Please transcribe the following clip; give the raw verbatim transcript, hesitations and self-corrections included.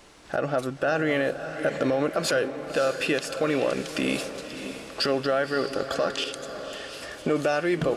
I don't have a battery in it at the moment. I'm sorry, the P S twenty-one, the drill driver with the clutch. No battery, but